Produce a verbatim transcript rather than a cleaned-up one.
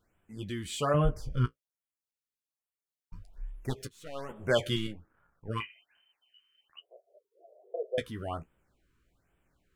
you do Charlotte, uh, get to Charlotte, Becky, Ron, Becky, Ron.